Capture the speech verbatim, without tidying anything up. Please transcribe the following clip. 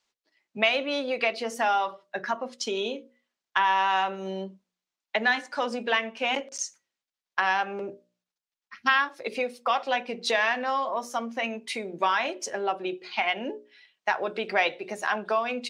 Maybe you get yourself a cup of tea, um, a nice cozy blanket. Um, have, if you've got like a journal or something to write, a lovely pen, that would be great, because I'm going